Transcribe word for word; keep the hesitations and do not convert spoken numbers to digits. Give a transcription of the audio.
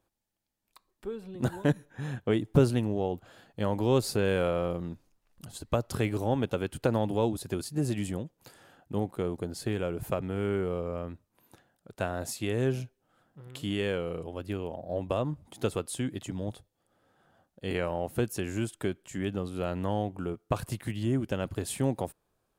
Puzzling World. Oui, Puzzling World. Et en gros, c'est, euh, c'est pas très grand, mais tu avais tout un endroit où c'était aussi des illusions. Donc, euh, vous connaissez là le fameux... Euh, tu as un siège mmh. qui est, euh, on va dire, en bas. Tu t'assois dessus et tu montes. Et euh, en fait, c'est juste que tu es dans un angle particulier où tu as l'impression qu'en